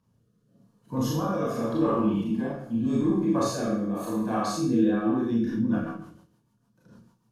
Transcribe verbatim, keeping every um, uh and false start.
Consumata la frattura politica, i due gruppi passarono ad affrontarsi nelle aule dei tribunali.